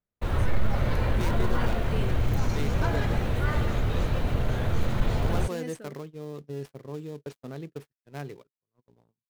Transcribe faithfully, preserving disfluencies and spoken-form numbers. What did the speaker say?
Como algo de desarrollo, de desarrollo personal y profesional igual, ¿no? Como